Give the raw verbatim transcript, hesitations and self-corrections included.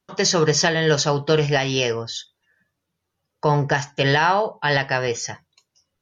En el norte sobresalen los autores gallegos, con Castelao a la cabeza.